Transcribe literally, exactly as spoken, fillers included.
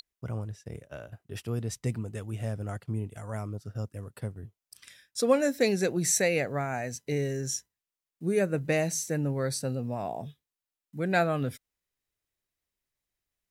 what I want to say, uh, destroy the stigma that we have in our community around mental health and recovery. So one of the things that we say at Rise is we are the best and the worst of them all. We're not on the